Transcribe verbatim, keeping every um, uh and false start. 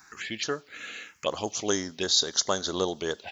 future. But hopefully this explains a little bit